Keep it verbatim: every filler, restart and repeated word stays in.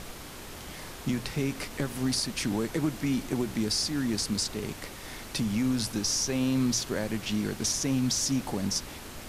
You take every situation, it would be, it would be a serious mistake to use the same strategy or the same sequence